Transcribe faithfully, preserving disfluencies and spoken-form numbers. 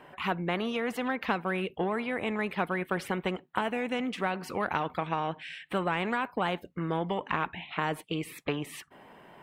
have many years in recovery, or you're in recovery for something other than drugs or alcohol, the Lionrock Life mobile app has a space